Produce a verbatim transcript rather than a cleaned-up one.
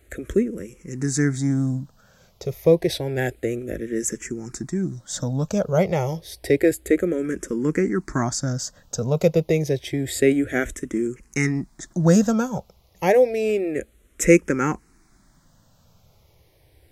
completely. It deserves you to focus on that thing that it is that you want to do. So look at right now, take a, take a moment to look at your process, to look at the things that you say you have to do, and weigh them out. I don't mean take them out